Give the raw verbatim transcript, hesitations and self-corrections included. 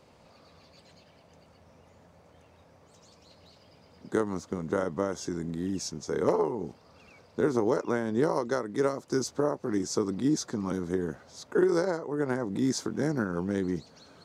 The government's going to drive by, see the geese, and say, oh, there's a wetland. Y'all got to get off this property so the geese can live here. Screw that. We're going to have geese for dinner, or maybe